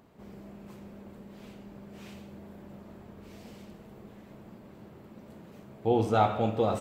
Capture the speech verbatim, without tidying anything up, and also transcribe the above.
Vou usar a pontuação